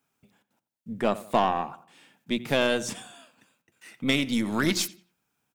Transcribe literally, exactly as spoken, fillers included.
guffaw because made you reach